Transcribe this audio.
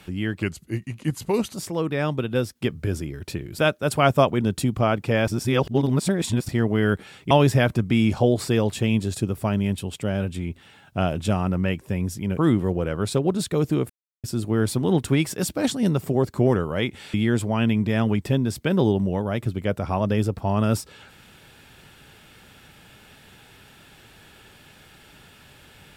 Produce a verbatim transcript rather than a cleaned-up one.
the year gets, it, it's supposed to slow down, but it does get busier too. So that, that's why I thought we'd do two podcasts. It's the little just here where you always have to be wholesale changes to the financial strategy, uh, John, to make things, you know, improve or whatever. So we'll just go through a This is where some little tweaks, especially in the fourth quarter, right? The year's winding down. We tend to spend a little more, right? Because we got the holidays upon us.